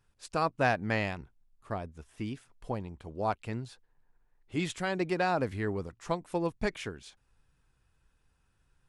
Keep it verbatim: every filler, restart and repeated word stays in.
"Stop that man!" cried the thief, pointing to Watkins. "He's trying to get out of here with a trunk full of pictures."